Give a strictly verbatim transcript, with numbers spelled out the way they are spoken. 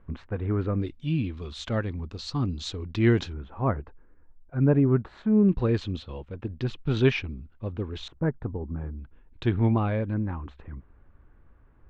that he was on the eve of starting with the son so dear to his heart, and that he would soon place himself at the disposition of the respectable men to whom I had announced him.